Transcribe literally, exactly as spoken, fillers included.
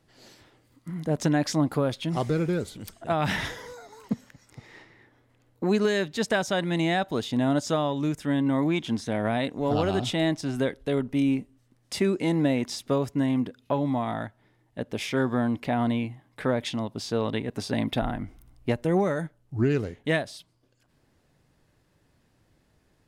That's an excellent question. I'll bet it is. Uh, we live just outside Minneapolis, you know, and it's all Lutheran Norwegians there, right? Well, uh-huh. what are the chances that there would be two inmates, both named Omar, at the Sherburne County Correctional Facility at the same time? Yet there were. Really? Yes.